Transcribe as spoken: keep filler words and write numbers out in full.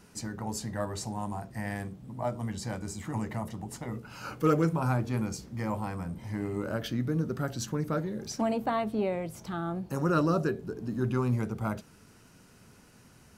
Here at Goldstein Garber Salama, and let me just add, this is really comfortable too. But I'm with my hygienist, Gail Hyman, who actually, you've been at the practice twenty-five years. twenty-five years, Tom. And what I love that, that you're doing here at the practice,